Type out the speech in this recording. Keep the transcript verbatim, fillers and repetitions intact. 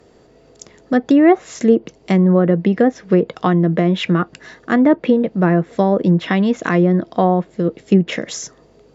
Materials slipped and were the biggest weight on the benchmark, underpinned by a fall in Chinese iron ore futures.